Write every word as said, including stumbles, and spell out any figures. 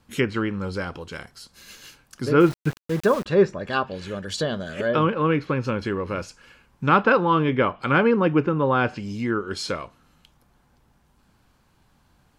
kids are eating those Apple Jacks. Because those they don't taste like apples. You understand that, right? Let me, let me explain something to you real fast. Not that long ago, and I mean like within the last year or so,